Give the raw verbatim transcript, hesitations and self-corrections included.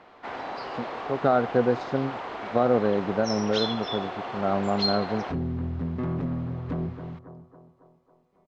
Çok arkadaşım var oraya giden, onların da tabii fikrini almam lazım.